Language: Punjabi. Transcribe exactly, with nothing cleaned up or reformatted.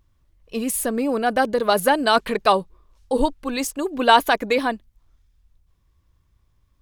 ਇਸ ਸਮੇਂ ਉਨ੍ਹਾਂ ਦਾ ਦਰਵਾਜ਼ਾ ਨਾ ਖੜਕਾਓ। ਉਹ ਪੁਲਿਸ ਨੂੰ ਬੁਲਾ ਸਕਦੇ ਹਨ।